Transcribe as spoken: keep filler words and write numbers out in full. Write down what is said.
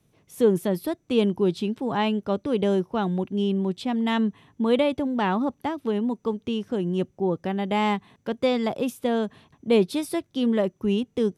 Xưởng sản xuất tiền của chính phủ Anh có tuổi đời khoảng một nghìn một trăm năm, mới đây thông báo hợp tác với một công ty khởi nghiệp của Canada có tên là Exter để chiết xuất kim loại quý từ